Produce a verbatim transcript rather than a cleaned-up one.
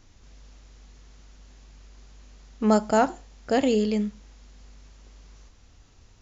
макар карелин